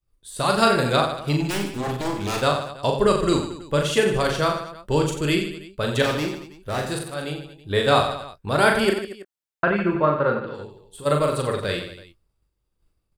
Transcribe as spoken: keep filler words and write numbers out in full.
సాధారణంగా హిందీ, ఉర్దూ లేదా అప్పుడప్పుడు పర్షియన్ భాష, భోజ్పురి, పంజాబీ, రాజస్థానీ లేదా మరాఠీ భారీ రూపాంతరంతో స్వరపరచబడతాయి.